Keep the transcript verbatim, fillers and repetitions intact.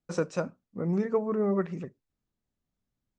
बस अच्छा, रणवीर कपूर भी मेरे को ठीक लगता